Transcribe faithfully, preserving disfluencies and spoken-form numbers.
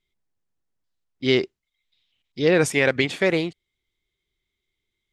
E, e era assim, era bem diferente.